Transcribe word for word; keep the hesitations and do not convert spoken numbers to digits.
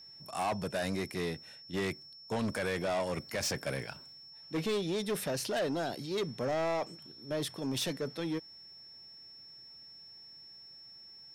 آپ بتائیں گے کہ یہ کون کرے گا اور کیسے کرے گا؟ دیکھیں یہ جو فیصلہ ہے نا یہ بڑا، میں اس کو ہمیشہ کہتا ہوں یہ